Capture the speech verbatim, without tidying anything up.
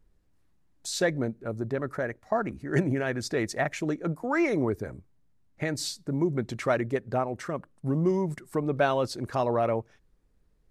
segment of the Democratic Party here in the United States actually agreeing with him. Hence the movement to try to get Donald Trump removed from the ballots in Colorado